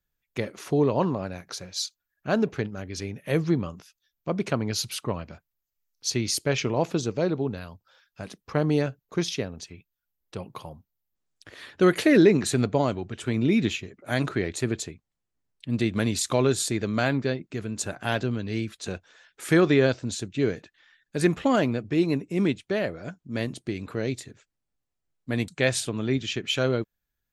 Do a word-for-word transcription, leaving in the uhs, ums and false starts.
Get full online access and the print magazine every month by becoming a subscriber. See special offers available now at premier christianity dot com. There are clear links in the Bible between leadership and creativity. Indeed, many scholars see the mandate given to Adam and Eve to fill the earth and subdue it as implying that being an image bearer meant being creative. Many guests on the leadership show